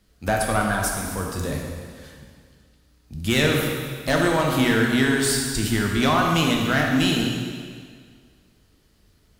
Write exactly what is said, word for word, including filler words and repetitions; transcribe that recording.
That's what I'm asking for today. Give everyone here ears to hear beyond me and grant me